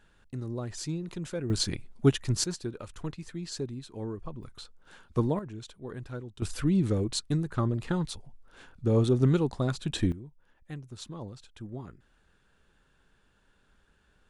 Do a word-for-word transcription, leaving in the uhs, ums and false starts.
In the Lycian Confederacy, which consisted of twenty-three cities or republics, the largest were entitled to three votes in the Common Council, those of the middle class to two, and the smallest to one.